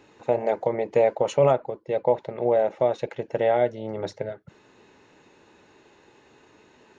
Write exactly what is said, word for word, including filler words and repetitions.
enne komitee koosolekut ja kohtun UEFA sekretariaadi inimestega.